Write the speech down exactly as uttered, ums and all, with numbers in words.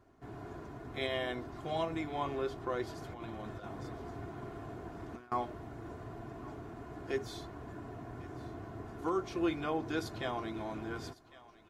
and quantity one list price is twenty-one thousand dollars. Now, it's, it's virtually no discounting on this.